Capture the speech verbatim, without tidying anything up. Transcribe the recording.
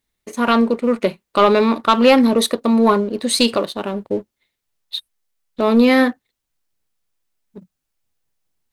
Saranku dulu deh, kalau memang kalian harus ketemuan, itu sih kalau saranku. Soalnya